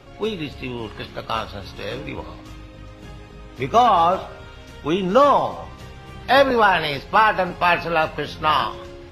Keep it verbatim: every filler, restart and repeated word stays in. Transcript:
we distribute Krishna consciousness to everyone. Because we know everyone is part and parcel of Krishna.